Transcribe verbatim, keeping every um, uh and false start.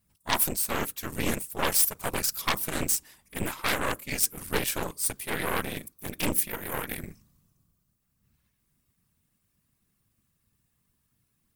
often serve to reinforce the public's confidence in the hierarchies of racial superiority and inferiority.